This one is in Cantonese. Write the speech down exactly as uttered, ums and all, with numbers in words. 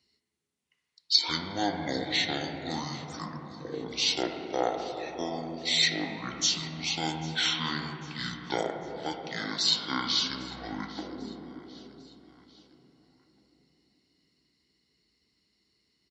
請問我想去元朗十八鄉水尖新村，要搭乜嘢車先去到？